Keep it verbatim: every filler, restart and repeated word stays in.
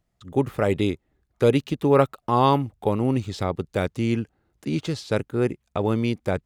Good Friday تٲریٖخی طور اکھ عام قونوٗن حِسابہٕ تعطیل، تہٕ یہِ چھےٚ سرکٲرۍ عوٲمی تعطیل۔